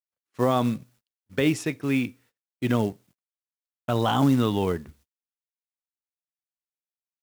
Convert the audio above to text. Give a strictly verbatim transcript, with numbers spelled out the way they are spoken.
from basically, you know, allowing the Lord